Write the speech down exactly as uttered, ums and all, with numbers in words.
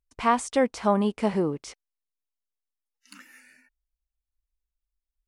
Pastor Tony Kohout.